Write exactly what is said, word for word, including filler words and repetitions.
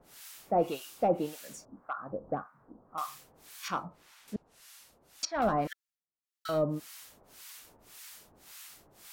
带给带给你们启发的这样子啊。好，接下来，嗯。